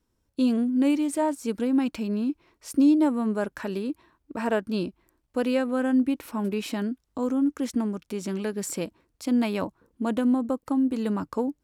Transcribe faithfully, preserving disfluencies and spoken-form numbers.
इं नैरोजा जिब्रै मायथाइनि स्नि नवंबर खालि भारतनि पर्यावरणबिद फाउन्डेशन अरुण कृष्णमूर्तिजों लोगोसे चेन्नाईआव मदमबक्कम बिलोमाखौ